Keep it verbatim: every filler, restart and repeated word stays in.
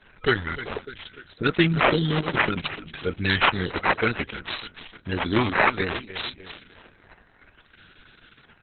Third, nothing so magnificent of national extravagance as these days.